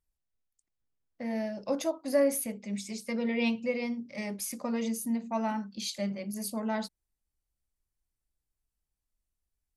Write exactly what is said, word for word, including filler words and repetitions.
Ee, o çok güzel hissettirmişti. İşte böyle renklerin e, psikolojisini falan işledi. Bize sorular